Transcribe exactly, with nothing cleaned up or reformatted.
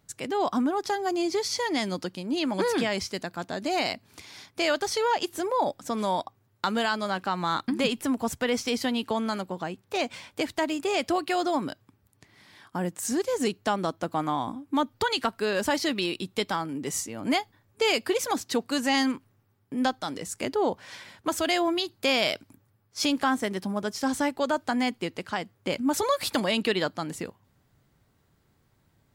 ですけど、安室ちゃんがにじゅっしゅうねんの時にお付き合いしてた方で、うん、で、私はいつも、その、安室の仲間で、いつもコスプレして一緒に行く女の子がいて、で、二人で東京ドーム、あれ ツーデイズ 行ったんだったかな。まあ、とにかく最終日行ってたんですよね。で、クリスマス直前だったんですけど、まあ、それを見て、新幹線で友達と最高だったねって言って帰って、まあ、その人も遠距離だったんですよ。